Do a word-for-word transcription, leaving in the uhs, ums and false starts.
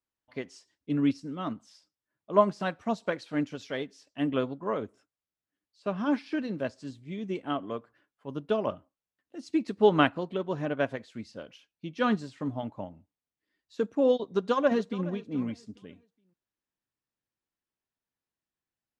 markets in recent months, alongside prospects for interest rates and global growth. So how should investors view the outlook for the dollar? Let's speak to Paul Mackel, Global Head of F X Research. He joins us from Hong Kong. So Paul, the dollar has been weakening recently.